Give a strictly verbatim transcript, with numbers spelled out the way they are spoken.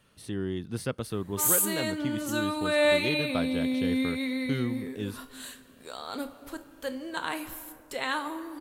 series. This episode was written and the T V series was created by Jac Schaeffer, who is gonna put the knife down.